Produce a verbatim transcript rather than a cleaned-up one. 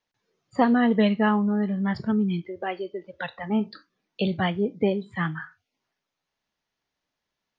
Sama alberga uno de los más prominentes valles del departamento, el valle del Sama.